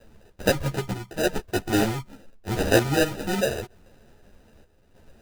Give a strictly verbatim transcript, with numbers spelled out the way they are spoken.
Kompatibilitätsproblemen unterhält hier ein Fehler.